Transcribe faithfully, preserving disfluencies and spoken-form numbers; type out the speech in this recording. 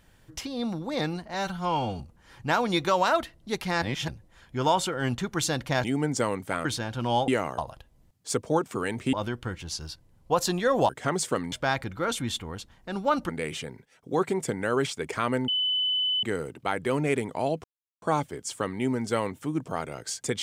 Team win at home. Now when you go out, you cash in. You'll also earn two percent cash. Newman's Own Found percent on all wallet. Support for N P other purchases. What's in your wallet comes from back at grocery stores and one foundation working to nourish the common good by donating all profits from Newman's Own food products to